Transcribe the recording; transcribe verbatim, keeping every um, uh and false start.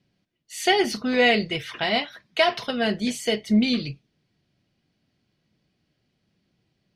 seize ruelle des Frères, quatre-vingt-dix-sept mille